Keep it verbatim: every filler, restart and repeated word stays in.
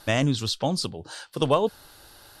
man who's responsible for the world.